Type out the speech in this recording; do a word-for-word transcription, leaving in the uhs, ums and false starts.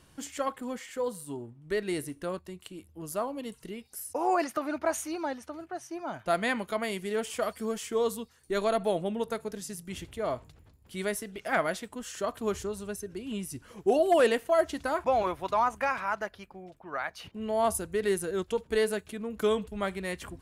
Choque rochoso. Beleza, então eu tenho que usar o Omnitrix. Oh, eles estão vindo pra cima, eles estão vindo pra cima. Tá mesmo? Calma aí, virei o choque rochoso. E agora, bom, vamos lutar contra esses bichos aqui, ó. Que vai ser bem... Ah, eu acho que com o choque rochoso vai ser bem easy. Oh, ele é forte, tá? Bom, eu vou dar umas garradas aqui com, com o Rat. Nossa, beleza. Eu tô preso aqui num campo magnético